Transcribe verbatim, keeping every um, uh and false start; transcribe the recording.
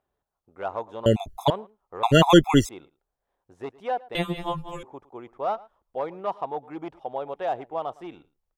গ্ৰাহকজনৰ মুখখন ৰঙা হৈ পৰিছিল যেতিয়া তেওঁ পৰিশোধ কৰি থোৱা পণ্য সামগ্ৰীবিধ সময়মতে আহি পোৱা নাছিল।